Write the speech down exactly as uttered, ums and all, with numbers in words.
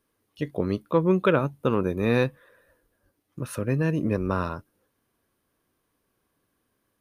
結構みっかぶんくらいあったのでね、ま、それなりにまあ